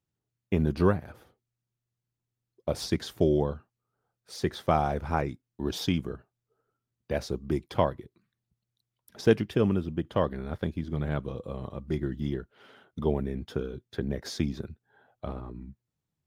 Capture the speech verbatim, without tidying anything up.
in the draft. A six four, six five height receiver. That's a big target. Cedric Tillman is a big target, and I think he's going to have a, a, a bigger year going into to next season. Um,